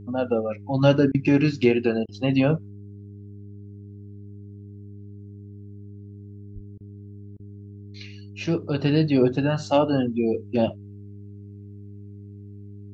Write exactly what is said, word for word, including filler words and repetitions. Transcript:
Onlar da var. Onları da bir görürüz, geri döneriz. Ne diyor? Şu ötede diyor, öteden sağa dönün diyor. Yani